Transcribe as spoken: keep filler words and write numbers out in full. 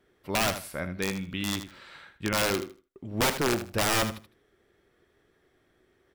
life and then be, you know, whittled down